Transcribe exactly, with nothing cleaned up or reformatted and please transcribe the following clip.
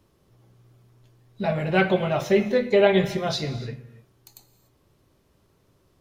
La verdad como el aceite quedan encima siempre.